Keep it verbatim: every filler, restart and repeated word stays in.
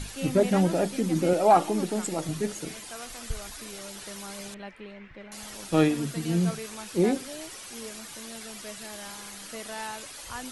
Muchacha, متأكد اوعى تكون بتنصب عشان تكسب. Está bastante vacío el tema de la clientela. Hemos tenido que abrir más tarde y hemos tenido que empezar a cerrar antes.